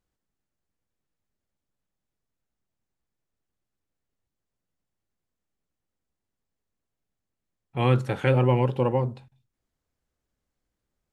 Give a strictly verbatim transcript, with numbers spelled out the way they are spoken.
اه، تخيل اربع مرات ورا بعض.